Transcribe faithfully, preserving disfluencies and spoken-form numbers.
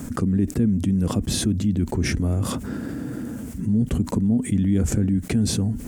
comme les thèmes d'une rhapsodie de cauchemar, montre comment il lui a fallu quinze ans